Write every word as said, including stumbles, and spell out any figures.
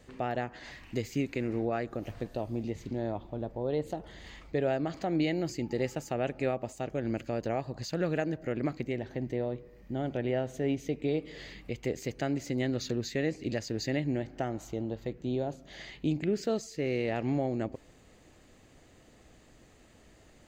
para decir que en Uruguay con respecto a dos mil diecinueve bajó la pobreza, pero además también nos interesa saber qué va a pasar con el mercado de trabajo, que son los grandes problemas que tiene la gente hoy, ¿no? En realidad se dice que este, se están diseñando soluciones y las soluciones no están siendo efectivas. Incluso se armó una